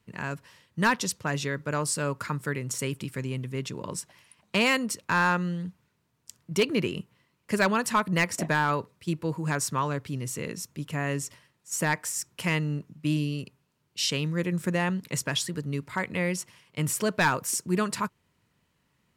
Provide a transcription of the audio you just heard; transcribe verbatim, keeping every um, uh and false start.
of not just pleasure, but also comfort and safety for the individuals. And um, dignity. Because I want to talk next about people who have smaller penises, because sex can be shame-ridden for them, especially with new partners, and slip-outs. We don't talk